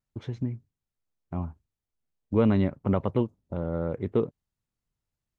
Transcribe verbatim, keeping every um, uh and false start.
Sukses nih. Sama. Gue nanya pendapat lu, eh, itu